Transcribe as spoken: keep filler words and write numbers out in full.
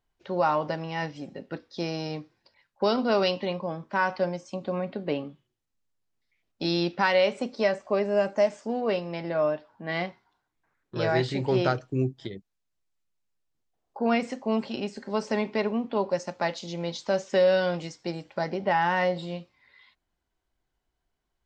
ritual da minha vida, porque quando eu entro em contato, eu me sinto muito bem. E parece que as coisas até fluem melhor, né? E eu Mas entra acho em que contato com o quê? com esse, com que, isso que você me perguntou, com essa parte de meditação, de espiritualidade.